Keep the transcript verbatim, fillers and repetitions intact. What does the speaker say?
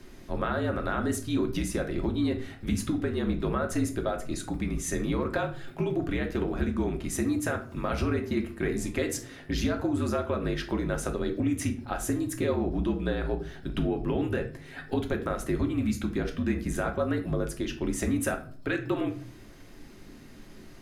mája na námestí o desiatej hodine vystúpeniami domácej speváckej skupiny Seniorka, klubu priateľov Heligónky Senica, mažoretiek Crazy Cats, žiakov zo základnej školy na Sadovej ulici a senického hudobného duo Blonde. Od pätnástej hodiny vystúpia študenti základnej umeleckej školy Senica. Pred domom